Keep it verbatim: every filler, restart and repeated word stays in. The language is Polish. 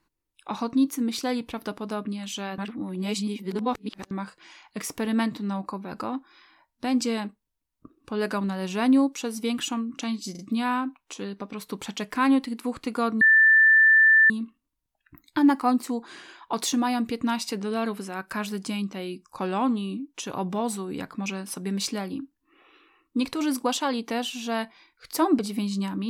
Ochotnicy myśleli prawdopodobnie, że unieśli w ramach eksperymentu naukowego będzie polegał na leżeniu przez większą część dnia, czy po prostu przeczekaniu tych dwóch tygodni, a na końcu otrzymają piętnaście dolarów za każdy dzień tej kolonii czy obozu, jak może sobie myśleli. Niektórzy zgłaszali też, że chcą być więźniami,